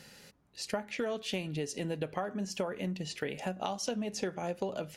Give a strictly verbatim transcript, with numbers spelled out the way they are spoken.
Structural changes in the department store industry have also made survival of